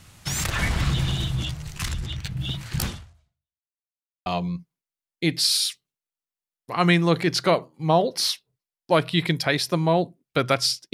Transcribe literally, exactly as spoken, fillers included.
Um, it's, I mean, look, it's got malts. Like, you can taste the malt, but that's